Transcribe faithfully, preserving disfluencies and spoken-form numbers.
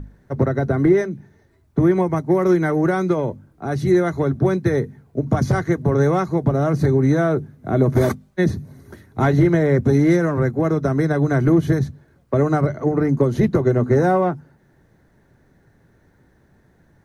Por acá también. Tuvimos, me acuerdo, inaugurando allí debajo del puente un pasaje por debajo para dar seguridad a los peatones. Allí me pidieron, recuerdo también, algunas luces para una, un rinconcito que nos quedaba.